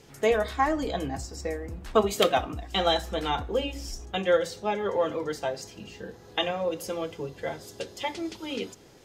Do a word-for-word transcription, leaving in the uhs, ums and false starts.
They are highly unnecessary, but we still got them there. And last but not least, under a sweater or an oversized t-shirt. I know it's similar to a dress, but technically it's